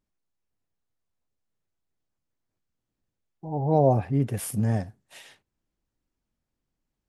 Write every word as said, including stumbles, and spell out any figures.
おー、いいですね。